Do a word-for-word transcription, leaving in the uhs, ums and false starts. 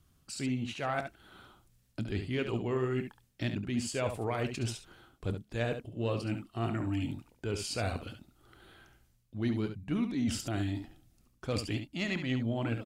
scene shot, to hear the word and to be self-righteous, but that wasn't honoring the Sabbath. We would do these things because the enemy wanted